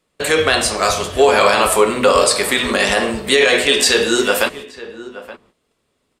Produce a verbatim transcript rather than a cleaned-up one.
Købmand, som Rasmus Brohave han har fundet og skal filme med, han virker ikke helt til at vide, hvad fanden